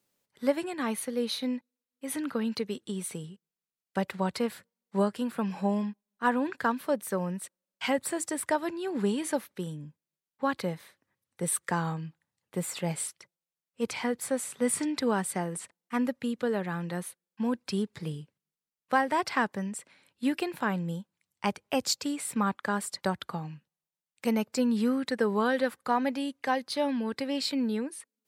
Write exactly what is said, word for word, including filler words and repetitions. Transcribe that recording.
Living in isolation isn't going to be easy. But what if working from home, our own comfort zones, helps us discover new ways of being? What if this calm, this rest, it helps us listen to ourselves and the people around us more deeply? While that happens, you can find me at h t smartcast dot com, connecting you to the world of comedy, culture, motivation news